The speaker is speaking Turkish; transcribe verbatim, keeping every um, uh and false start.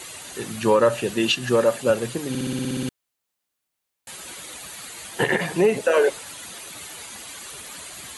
coğrafya, değişik coğrafyalardaki neyse abi.